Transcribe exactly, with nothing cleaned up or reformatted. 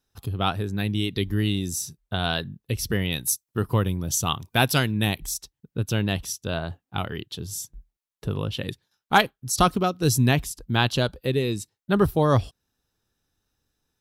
about his ninety-eight degrees uh, experience recording this song. That's our next. That's our next uh, outreach is to the Lachey's. All right, let's talk about this next matchup. It is number four,